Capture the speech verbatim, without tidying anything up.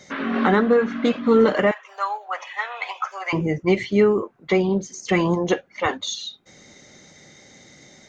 A number of people read law with him, including his nephew, James Strange French.